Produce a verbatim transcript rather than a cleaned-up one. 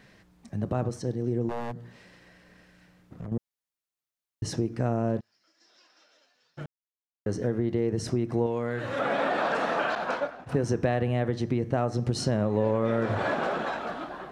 And the Bible study leader, Lord, I'm this week, God, because every day this week, Lord, feels a batting average to be a thousand percent, Lord.